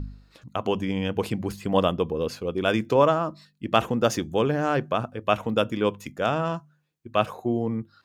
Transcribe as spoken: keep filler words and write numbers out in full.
από την εποχή που θυμόταν το ποδόσφαιρο. Δηλαδή τώρα υπάρχουν τα συμβόλαια, υπά, υπάρχουν τα τηλεοπτικά, υπάρχουν